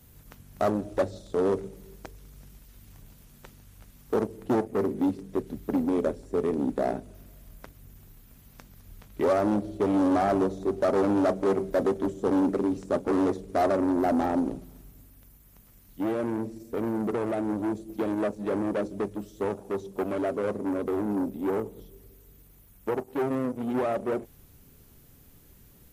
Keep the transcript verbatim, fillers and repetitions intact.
Altazor, ¿por qué perdiste tu primera serenidad? ¿Qué ángel malo se paró en la puerta de tu sonrisa con la espada en la mano? ¿Quién sembró la angustia en las llanuras de tus ojos como el adorno de un dios? Porque un día de